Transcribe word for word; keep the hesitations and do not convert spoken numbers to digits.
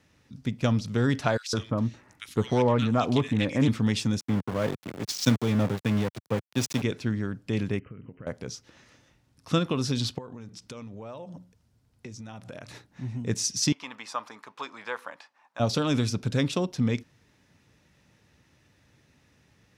becomes very tiresome. Before long, you're not looking at any information that's being provided to you. It's simply another thing you have to click just to get through your day-to-day clinical practice. Clinical decision support, when it's done well, is not that. Mm-hmm. It's seeking to be something completely different. Now, certainly there's the potential to make